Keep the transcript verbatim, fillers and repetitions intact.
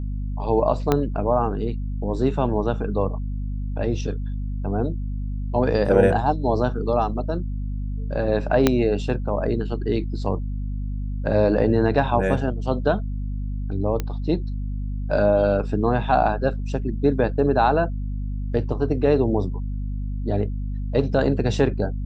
هو اصلا عباره عن ايه؟ وظيفه من وظائف الاداره في اي شركه. تمام. هو آه، من تمام. اهم وظائف الاداره عامه آه، في اي شركه او اي نشاط اي اقتصادي. آه، لان نجاح او فشل تمام. النشاط ده اللي هو التخطيط آه، في ان هو يحقق اهدافه بشكل كبير بيعتمد على التخطيط الجيد والمسبق. يعني انت انت كشركه